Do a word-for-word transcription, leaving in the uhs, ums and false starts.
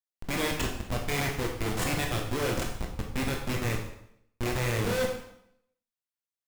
mira estos papeles porque el cine nos duele. El cine tiene, tiene